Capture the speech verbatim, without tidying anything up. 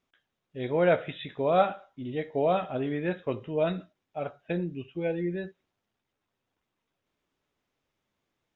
Egoera fisikoa, hilekoa, adibidez, kontuan hartzen duzue adibidez?